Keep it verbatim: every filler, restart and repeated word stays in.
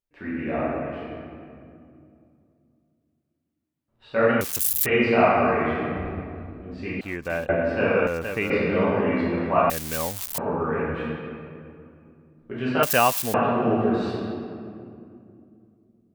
three D automation. Starting with the face operation, you can see here that instead of a face mill, we're using a flathead mill, quarter inch, which is not the optimal tool for